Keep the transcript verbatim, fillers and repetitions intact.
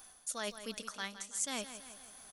It's like we declined to say.